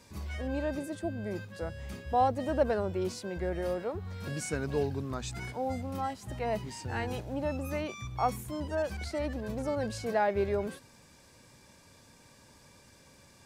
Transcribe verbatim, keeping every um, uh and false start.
Mira bizi çok büyüttü. Bahadır'da da ben o değişimi görüyorum. Bir senede olgunlaştık. Olgunlaştık, evet. Yani Mira bize aslında şey gibi, biz ona bir şeyler veriyormuş.